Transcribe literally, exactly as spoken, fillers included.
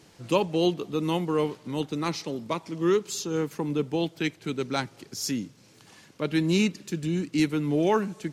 doubled the number of multinational battle groups uh, from the Baltic to the Black Sea. But we need to do even more to